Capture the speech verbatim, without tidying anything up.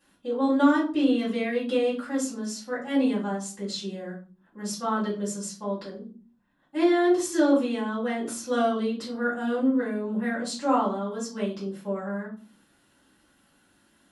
"It will not be a very gay Christmas for any of us this year," responded Missus Fulton; and Sylvia went slowly to her own room where Estralla was waiting for her.